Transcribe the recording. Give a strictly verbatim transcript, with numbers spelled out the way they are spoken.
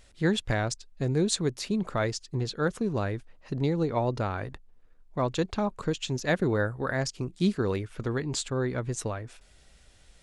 Years passed, and those who had seen Christ in his earthly life had nearly all died, while Gentile Christians everywhere were asking eagerly for the written story of his life.